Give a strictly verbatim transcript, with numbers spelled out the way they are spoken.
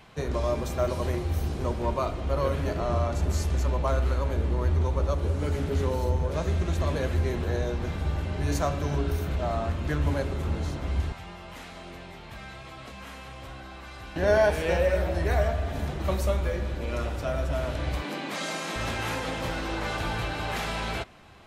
Eh, baka mas lalo kami, you know, bumaba. Pero uh, since nasa baba na talaga kami, we're going to go back up. So, nothing to lose na kami every game. And we just have to uh, build momentum for this. Yes, yeah, definitely. Yeah, yeah. Come Sunday. Yeah, sana, sana.